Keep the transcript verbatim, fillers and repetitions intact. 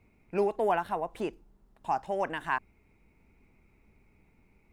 รู้ตัวแล้วค่ะว่าผิดขอโทษนะคะ